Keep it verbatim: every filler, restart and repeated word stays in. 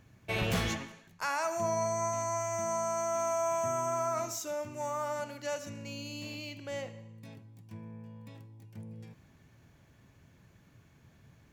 I want someone who doesn't need me.